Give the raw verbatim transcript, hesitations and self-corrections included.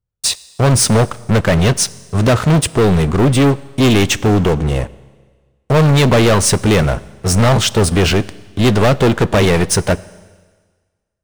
Он смог, наконец, вдохнуть полной грудью и лечь поудобнее. Он не боялся плена, знал, что сбежит, едва только появится так.